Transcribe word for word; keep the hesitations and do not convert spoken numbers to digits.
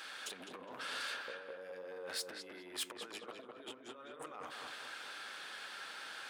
στις πρώτες μέρες να έρευνα.